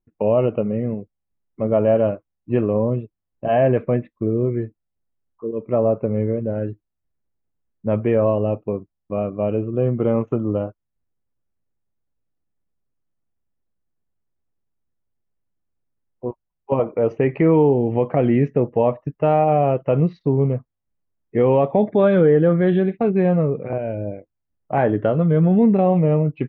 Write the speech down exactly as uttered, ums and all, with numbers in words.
fora também, um- uma galera de longe. É, Elefante Clube, colou pra lá também, verdade. Na B O lá, pô, va- várias lembranças de lá. Pô, pô, eu sei que o vocalista, o Poft, tá, tá no sul, né? Eu acompanho ele, eu vejo ele fazendo. é, Ah, ele tá no mesmo mundão mesmo.